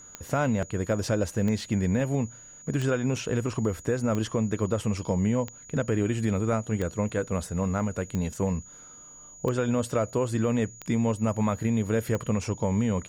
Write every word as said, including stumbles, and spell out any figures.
Θάνια και δεκάδες άλλοι ασθενείς κινδυνεύουν, με τους Ισραηλινούς ελεύθερους σκοπευτές να βρίσκονται κοντά στο νοσοκομείο και να περιορίζουν τη δυνατότητα των γιατρών και των ασθενών να μετακινηθούν. Ο Ισραηλινός στρατός δηλώνει έτοιμος να απομακρύνει βρέφη από το νοσοκομείο